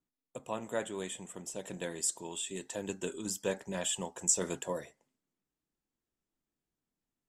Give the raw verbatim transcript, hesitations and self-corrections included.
Upon graduation from secondary school she attended the Uzbek National Conservatory.